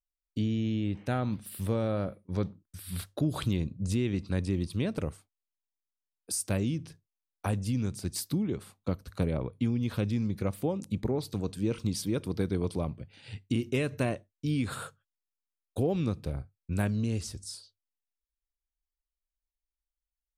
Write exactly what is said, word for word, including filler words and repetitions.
И там в, вот, в кухне девять на девять метров стоит одиннадцать стульев, как-то коряво, и у них один микрофон и просто вот верхний свет вот этой вот лампы. И это их комната на месяц.